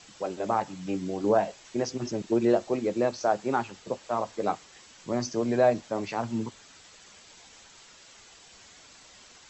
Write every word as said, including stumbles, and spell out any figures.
ولا بعد الجيم والوقت. في ناس مثلا تقول لي لا كل قبلها بساعتين عشان تروح تعرف تلعب، وناس تقول لي لا انت مش عارف